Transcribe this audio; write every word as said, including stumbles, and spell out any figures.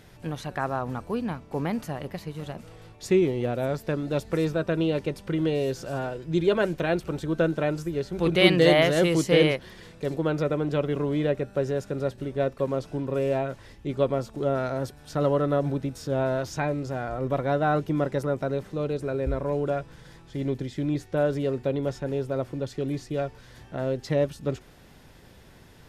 no s'acaba una cuina, comença, eh que sí, Josep? Sí, i ara estem, després de tenir aquests primers, eh, diríem entrants, però han sigut entrants, diguéssim, potents, contundents, eh? eh? Sí, potents, sí. Que hem començat amb en Jordi Rovira, aquest pagès que ens ha explicat com es conrea i com es, eh, es s'elaboren embotits eh, sants, el Berguedà, el Quim Marquès Natàlia Flores, l'Helena Roura, o sigui, nutricionistes, i el Toni Massanés de la Fundació Alícia, eh, xefs, doncs